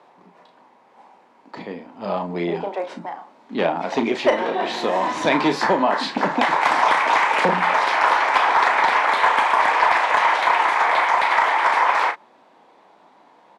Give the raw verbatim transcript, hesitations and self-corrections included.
Okay, uh, we. You can drink it now. Yeah, I think if you wish so. Thank you so much.